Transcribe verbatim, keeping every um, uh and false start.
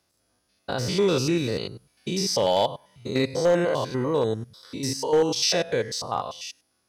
As you were leaving, he saw, in the corner of the room, his old shepherd's pouch.